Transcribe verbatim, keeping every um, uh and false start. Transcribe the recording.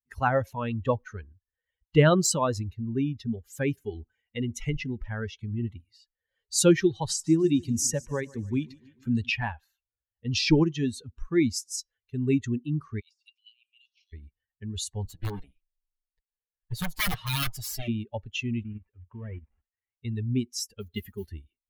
clarifying doctrine. Downsizing can lead to more faithful and intentional parish communities. Social hostility can separate the wheat from the chaff, and shortages of priests can lead to an increase in ministry and responsibility. It's often hard to see opportunities of grace in the midst of difficulty.